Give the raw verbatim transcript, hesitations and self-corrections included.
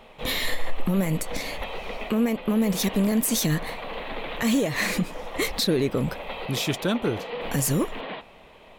Moment, Moment, Moment, ich hab ihn ganz sicher. Ah, hier. Entschuldigung. Nicht gestempelt. Also?